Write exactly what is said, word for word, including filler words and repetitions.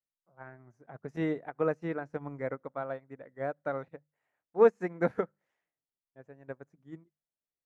Langs aku sih aku lah sih langsung menggaruk kepala yang tidak gatal ya, pusing tuh. Biasanya dapat segini.